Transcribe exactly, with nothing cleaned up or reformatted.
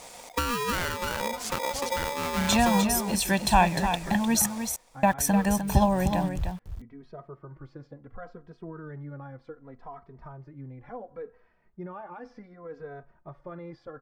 Jones is retired and resides in Jacksonville, Florida. You do suffer from persistent depressive disorder, and you and I have certainly talked in times that you need help, but you know, I, I see you as a, a funny, sarcastic,